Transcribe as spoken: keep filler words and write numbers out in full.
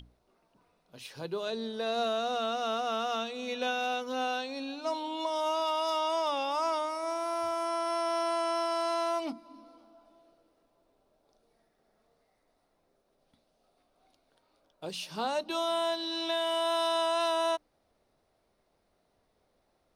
أشهد أن لا إله إلا الله أشهد أن لا